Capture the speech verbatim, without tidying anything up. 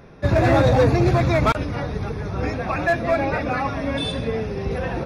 పండేసుకొని